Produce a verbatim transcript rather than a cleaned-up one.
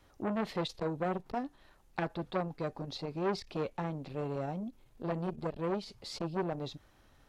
Una festa oberta a tothom que aconsegueix que, any rere any, la nit de Reis sigui la més...